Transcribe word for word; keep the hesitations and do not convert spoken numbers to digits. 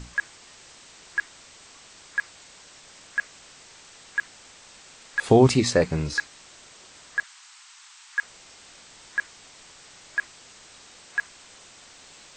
Forty seconds.